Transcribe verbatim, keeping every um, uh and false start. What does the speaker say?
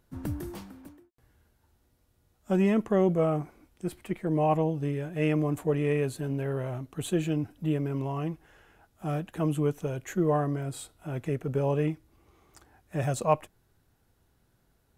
Uh, the M probe, uh, this particular model, the uh, A M one forty A, is in their uh, precision D M M line. Uh, it comes with uh, true R M S uh, capability. It has opt